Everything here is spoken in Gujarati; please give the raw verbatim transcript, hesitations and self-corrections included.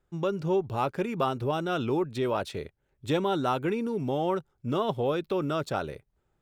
સંબંધો ભાખરી બાંધવાના લોટ જેવા છે, જેમાં લાગણીનું મૉણ ન હોય તો ન ચાલે.